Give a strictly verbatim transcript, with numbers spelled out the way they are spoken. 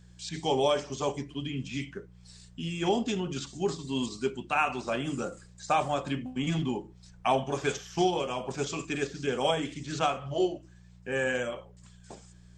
psicológicos, ao que tudo indica. E ontem, no discurso dos deputados, ainda estavam atribuindo a um professor, ao professor teria sido herói, que desarmou é,